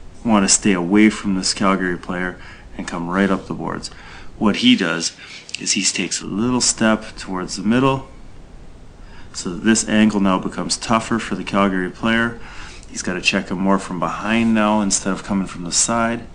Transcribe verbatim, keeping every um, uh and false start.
want to stay away from this Calgary player and come right up the boards. What he does is he takes a little step towards the middle, so that this angle now becomes tougher for the Calgary player. He's got to check him more from behind now instead of coming from the side.